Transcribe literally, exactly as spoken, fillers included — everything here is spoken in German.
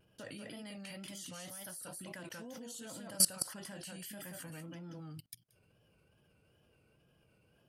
zur Ebene kennt die Schweiz das obligatorische und das fakultative Referendum.